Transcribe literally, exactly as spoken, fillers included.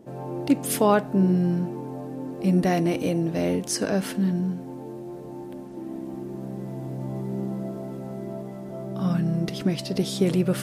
die Pforten in deine Innenwelt zu öffnen. Und ich möchte dich hier liebevoll